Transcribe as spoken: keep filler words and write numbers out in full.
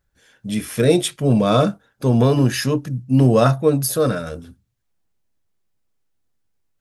De frente pro mar, tomando um chopp no ar-condicionado.